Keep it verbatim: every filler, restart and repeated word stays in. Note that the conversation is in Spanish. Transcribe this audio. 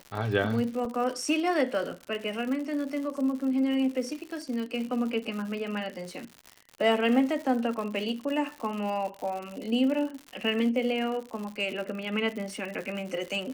Ah, Muy ya. poco, sí leo de todo, porque realmente no tengo como que un género en específico, sino que es como que el que más me llama la atención. Pero realmente tanto con películas como con libros, realmente leo como que lo que me llame la atención, lo que me entretenga.